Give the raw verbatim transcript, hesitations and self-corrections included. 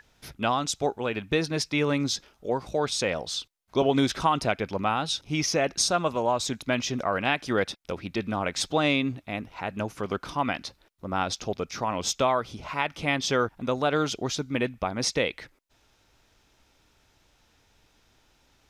non-sport related business dealings, or horse sales. Global News contacted Lamaze. He said some of the lawsuits mentioned are inaccurate, though he did not explain and had no further comment. Lamaze told the Toronto Star he had cancer and the letters were submitted by mistake.